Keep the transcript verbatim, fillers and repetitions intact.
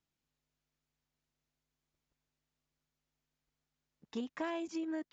議会事務